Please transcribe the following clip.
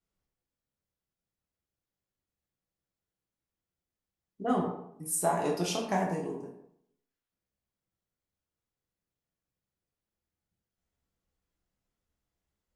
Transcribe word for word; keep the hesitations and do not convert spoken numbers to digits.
Não, exa eu tô chocada ainda.